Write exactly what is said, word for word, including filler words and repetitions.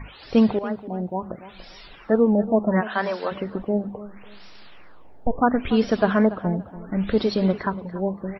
Think white man walketh. Little nipple can have honey water to drink. Take out a piece of the honeycomb and put it in the cup of water.